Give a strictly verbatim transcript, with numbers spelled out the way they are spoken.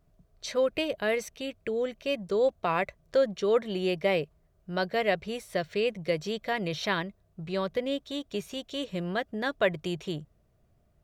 छोटे अर्ज़ की टूल के दो पार्ट तो जोड़ लिए गए, मगर अभी सफ़ेद गजी का निशान, ब्योंतने की किसी की हिम्मत न पडती थी।